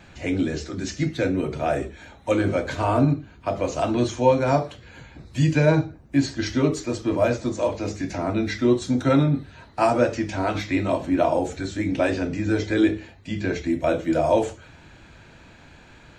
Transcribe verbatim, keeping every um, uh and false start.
hängen lässt. Und es gibt ja nur drei. Oliver Kahn hat was anderes vorgehabt. Dieter ist gestürzt. Das beweist uns auch, dass Titanen stürzen können. Aber Titanen stehen auch wieder auf. Deswegen gleich an dieser Stelle, Dieter, steh bald wieder auf.